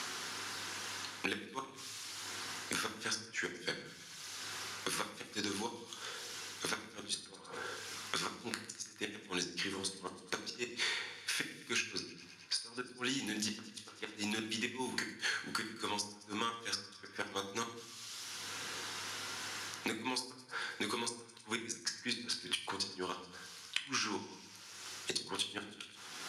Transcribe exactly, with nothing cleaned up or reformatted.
Lève-toi, va faire ce que tu as à faire. Va faire tes devoirs, va faire du sport, va concrétiser tes rêves en les écrivant sur un papier. Fais quelque chose. Sors de ton lit, ne dis pas que tu vas regarder une autre vidéo ou que, ou que tu commences demain à faire ce que tu peux faire maintenant. Ne commence pas, ne commence pas à trouver des excuses parce que tu continueras toujours et tu continueras